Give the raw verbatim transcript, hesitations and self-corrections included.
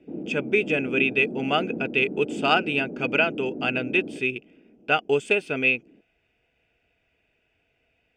ਛੱਬੀ ਜਨਵਰੀ ਦੇ ਉਮੰਗ ਅਤੇ ਉਤਸ਼ਾਹ ਦੀਆਂ ਖਬਰਾਂ ਤੋਂ ਆਨੰਦਿਤ ਸੀ ਤਾਂ ਉਸੇ ਸਮੇਂ